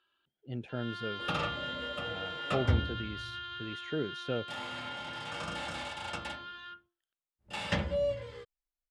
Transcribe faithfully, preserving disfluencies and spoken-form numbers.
in terms of uh, holding to these to these truths. So